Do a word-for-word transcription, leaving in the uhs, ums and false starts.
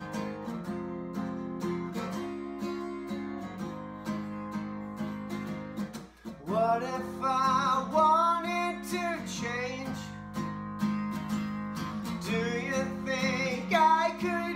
What if I wanted to change? Do you think I could?